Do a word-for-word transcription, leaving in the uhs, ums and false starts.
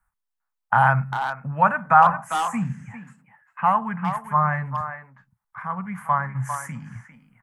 Um, um, what about C? How would we find? How would we find C?